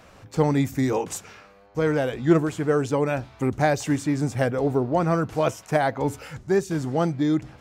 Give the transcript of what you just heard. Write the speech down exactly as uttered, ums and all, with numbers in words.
Tony Fields, player that at University of Arizona for the past three seasons had over one hundred plus tackles. This is one dude